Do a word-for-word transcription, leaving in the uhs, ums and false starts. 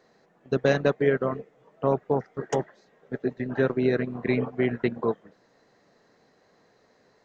The band appeared on Top of the Pops with Ginger wearing green wielding goggles.